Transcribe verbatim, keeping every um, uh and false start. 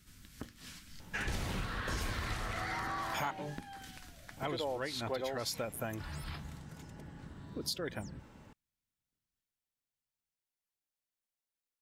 Ha! I was right not to trust that thing. What's story time?